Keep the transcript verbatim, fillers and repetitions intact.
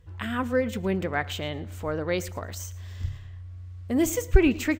average wind direction for the race course. And this is pretty tricky